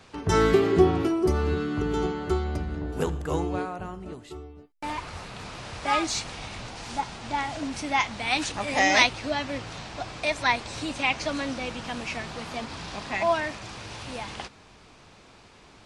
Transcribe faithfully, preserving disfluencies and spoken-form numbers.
We'll go out on the ocean. That bench, that, that to that bench, okay. And then, like whoever, if like he attacks someone, they become a shark with him. Okay. Or, yeah.